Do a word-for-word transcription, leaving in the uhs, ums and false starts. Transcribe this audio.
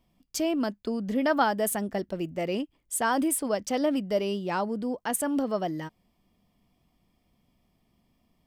ಛೆ ಮತ್ತು ದೃಢವಾದ ಸಂಕಲ್ಪವಿದ್ದರೆ, ಸಾಧಿಸುವ ಛಲವಿದ್ದರೆ ಯಾವುದೂ ಅಸಂಭವವಲ್ಲ.